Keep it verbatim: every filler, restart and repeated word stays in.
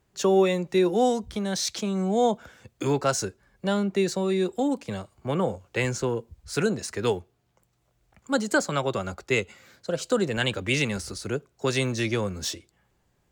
ちょうえんっていう大きな資金を動かすなんていうそういう大きなものを連想するんですけど、まあ実はそんなことはなくて、それは一人で何かビジネスをする個人事業主